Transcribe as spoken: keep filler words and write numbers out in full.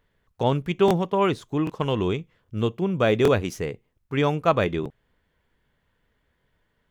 কণপিতৌহঁতৰ স্কুলখনলৈ নতুন বাইদেউ আহিছে প্ৰিয়ংকা বাইদেউ